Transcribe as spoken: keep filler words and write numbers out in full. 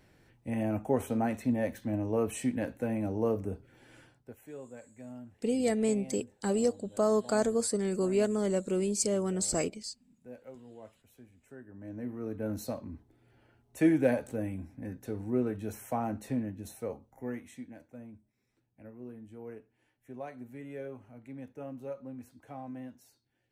And of course the nineteen X, man, I love shooting that thing. I love the the feel of that gun. Previamente había ocupado cargos en el gobierno de la provincia de Buenos Aires. That Overwatch precision trigger, man, they've really done something to that thing to really just fine tune it. Just felt great shooting that thing, and I really enjoyed it. If you like the video, uh, give me a thumbs up, leave me some comments.